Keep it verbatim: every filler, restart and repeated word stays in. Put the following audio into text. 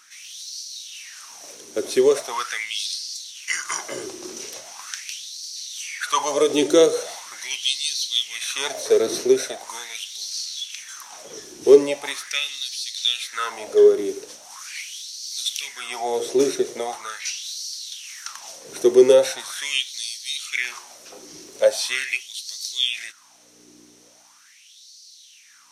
от всего, что в этом мире. Чтобы в родниках, в глубине своего сердца расслышать голос Бога. Он непрестанно всегда с нами говорит. Но чтобы его услышать, нужно, чтобы наши суетные вихри осели, успокоились.